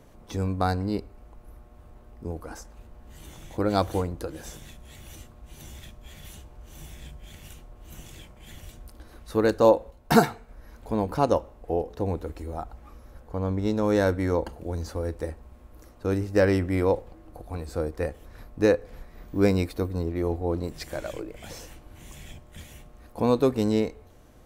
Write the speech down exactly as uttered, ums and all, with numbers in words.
順番に動かす。これがポイントです。それとこの角を研ぐときはこの右の親指をここに添えて、それで左指をここに添えて、で上に行くときに両方に力を入れます。この時に